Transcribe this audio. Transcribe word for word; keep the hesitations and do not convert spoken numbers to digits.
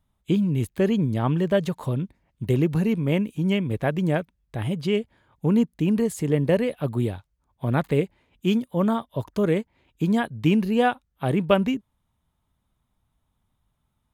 ᱤᱧ ᱱᱤᱥᱛᱟᱹᱨᱤᱧ ᱧᱟᱢ ᱞᱮᱫᱟ ᱡᱚᱠᱷᱚᱱ ᱰᱮᱞᱤᱵᱷᱟᱨᱤ ᱢᱮᱱ ᱤᱧᱮ ᱢᱮᱛᱟᱫᱤᱧᱟᱹ ᱛᱟᱦᱮᱸ ᱡᱮ ᱩᱱᱤ ᱛᱤᱱᱨᱮ ᱥᱤᱞᱤᱱᱰᱟᱨᱮ ᱟᱹᱜᱩᱭᱟ, ᱚᱱᱟᱛᱮ ᱤᱧ ᱚᱱᱟ ᱚᱠᱛᱚᱨᱮ ᱤᱧᱟᱹᱜ ᱫᱤᱱ ᱨᱮᱭᱟᱜ ᱟᱹᱨᱤᱵᱟᱸᱫᱤ